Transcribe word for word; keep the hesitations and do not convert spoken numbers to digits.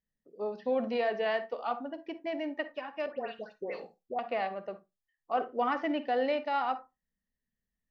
अ, छोड़ दिया जाए तो आप मतलब कितने दिन तक क्या क्या कर सकते हो, क्या क्या है मतलब, और वहां से निकलने का आप